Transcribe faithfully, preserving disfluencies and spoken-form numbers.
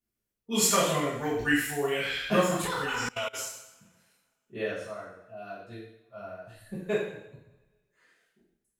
We'll just touch on it real brief for you. Nothing too crazy, guys. Yeah, sorry. Uh, dude, uh,